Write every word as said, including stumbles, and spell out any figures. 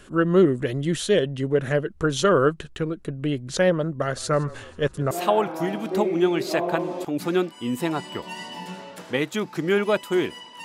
removed, and you said you would have it preserved till it could be examined by some ethnologist. 사월 구일부터 운영을 시작한 청소년 인생학교. 매주 금요일과 토요일